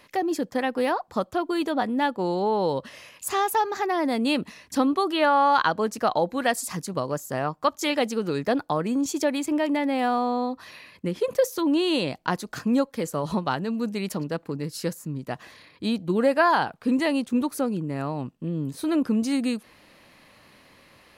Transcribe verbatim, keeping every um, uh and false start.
식감이 좋더라고요. 버터구이도 맛나고. 사삼일일 님, 전복이요. 아버지가 어부라서 자주 먹었어요. 껍질 가지고 놀던 어린 시절이 생각나네요. 네, 힌트송이 아주 강력해서 많은 분들이 정답 보내주셨습니다. 이 노래가 굉장히 중독성이 있네요. 음, 수능 금지